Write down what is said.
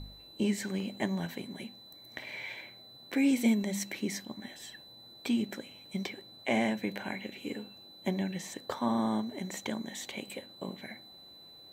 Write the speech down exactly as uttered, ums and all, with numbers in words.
easily and lovingly. Breathe in this peacefulness deeply into every part of you and notice the calm and stillness take it over.